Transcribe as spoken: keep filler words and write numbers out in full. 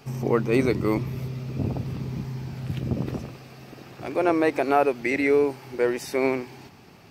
four days ago. I'm gonna make another video very soon